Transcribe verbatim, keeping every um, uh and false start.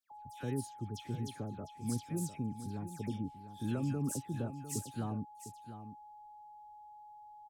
ꯇꯔꯦꯠ ꯁꯨꯕ ꯆꯍꯤꯆꯥꯗ ꯃꯨꯁꯂꯤꯝꯁꯤꯡ ꯂꯥꯛꯄꯗꯒꯤ ꯂꯝꯗꯝ ꯑꯁꯤꯗ ꯏꯁꯂꯥꯝ